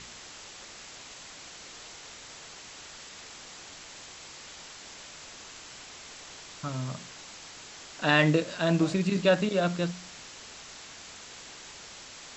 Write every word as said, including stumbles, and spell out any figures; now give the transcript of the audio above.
हाँ। And and दूसरी चीज़ क्या थी आप क्या?